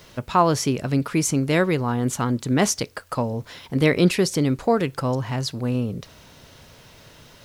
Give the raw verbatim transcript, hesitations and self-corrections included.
A policy of increasing their reliance on domestic coal, and their interest in imported coal has waned.